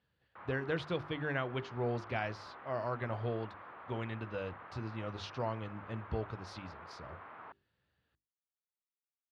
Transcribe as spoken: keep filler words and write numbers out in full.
they're they're still figuring out which roles guys are, are going to hold going into the to the you know the strong and, and bulk of the season. So.